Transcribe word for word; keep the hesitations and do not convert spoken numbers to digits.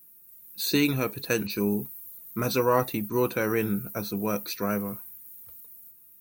Seeing her potential, Maserati brought her in as the works driver.